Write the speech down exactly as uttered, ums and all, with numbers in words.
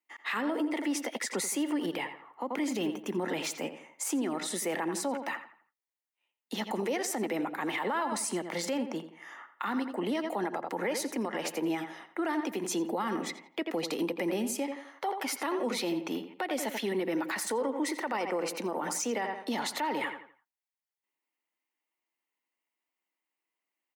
Hallo intervista exclusivo ida ao presidente de Timor-Leste, senhor José Ramos Horta. E a conversa nebe makame halau, senhor presidente, ame kulia kona para o resto de Timor-Leste durante vinte e cinco anos depois da independência, tal questão urgente para desafio nebe makasoro os trabalhadores timor-ansira e Austrália.